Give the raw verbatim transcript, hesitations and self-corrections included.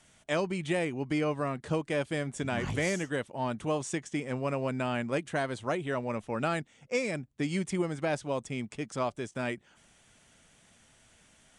L B J will be over on Coke F M tonight. Nice. Vandergrift on twelve sixty and one oh one point nine. Lake Travis right here on one oh four point nine. And the U T women's basketball team kicks off this night